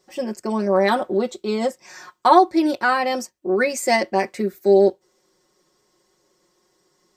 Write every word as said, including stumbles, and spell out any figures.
that's going around, which is all penny items reset back to full